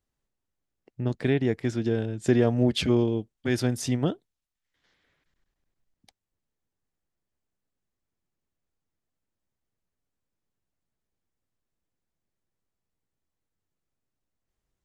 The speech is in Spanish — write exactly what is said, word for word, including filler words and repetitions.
No creería que eso ya sería mucho peso encima.